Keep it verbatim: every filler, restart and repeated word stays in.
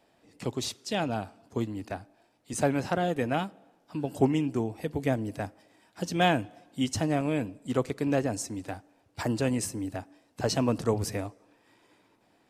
결코 쉽지 않아 보입니다. 이 삶을 살아야 되나 한번 고민도 해보게 합니다. 하지만 이 찬양은 이렇게 끝나지 않습니다. 반전이 있습니다. 다시 한번 들어보세요.